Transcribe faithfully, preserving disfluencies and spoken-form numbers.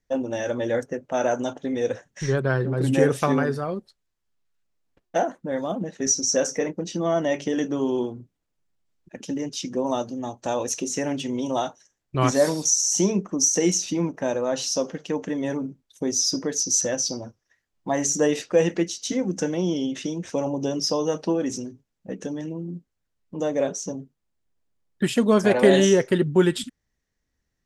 né? Era melhor ter parado na primeira, Verdade, no mas o primeiro dinheiro fala mais filme. alto. Ah, normal, né? Fez sucesso, querem continuar, né? Aquele do aquele antigão lá do Natal, Esqueceram de Mim lá. Fizeram uns Nossa, cinco, seis filmes, cara, eu acho, só porque o primeiro foi super sucesso, né? Mas isso daí ficou repetitivo também, e, enfim, foram mudando só os atores, né? Aí também não, não dá graça, né? tu chegou a ver Cara, aquele, mas aquele Bullet